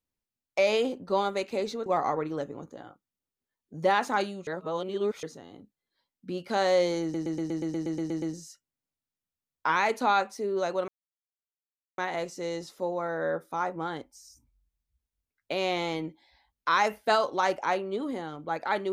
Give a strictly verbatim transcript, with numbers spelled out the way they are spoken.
A, go on vacation with who are already living with them. That's how you vote a new person. Because I talked to like one of my exes for five months. And I felt like I knew him. Like I knew